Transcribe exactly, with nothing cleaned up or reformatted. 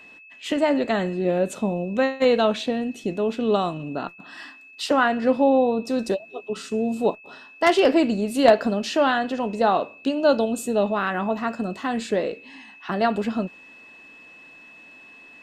吃下去感觉从胃到身体都是冷的，吃完之后就觉得很不舒服。但是也可以理解，可能吃完这种比较冰的东西的话，然后它可能碳水含量不是很